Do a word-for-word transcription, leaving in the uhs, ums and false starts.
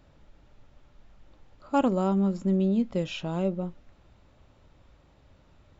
харламов знаменитая шайба